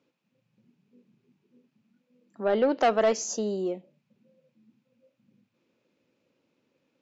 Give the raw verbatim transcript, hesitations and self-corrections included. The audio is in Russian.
Валюта в России